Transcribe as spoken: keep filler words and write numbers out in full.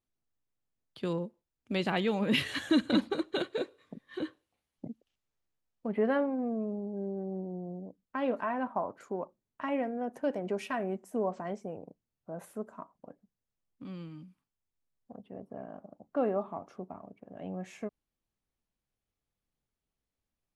就没啥用。我觉得，嗯，I 有 I 的好处，I 人的特点就善于自我反省和思考。我嗯，我觉得各有好处吧。我觉得，因为是。